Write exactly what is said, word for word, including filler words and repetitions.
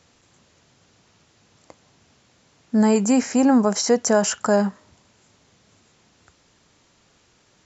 найди фильм во все тяжкое